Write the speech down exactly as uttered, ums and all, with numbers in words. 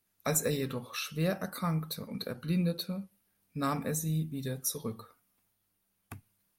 Als er jedoch schwer erkrankte und erblindete, nahm er sie wieder zurück.